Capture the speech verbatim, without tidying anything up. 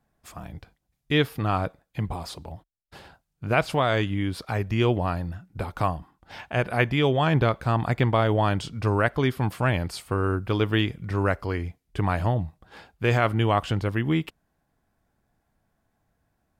find, if not impossible. That's why I use ideal wine dot com. At ideal wine dot com, I can buy wines directly from France for delivery directly to my home. They have new auctions every week.